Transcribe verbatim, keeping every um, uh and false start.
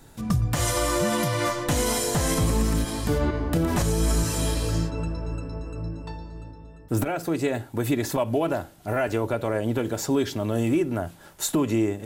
Здравствуйте! В эфире «Свобода», радио, которое не только слышно, но и видно. В студии